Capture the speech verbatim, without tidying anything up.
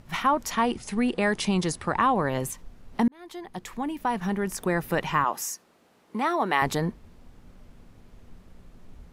how tight three air changes per hour is, imagine a twenty-five hundred square foot house. Now imagine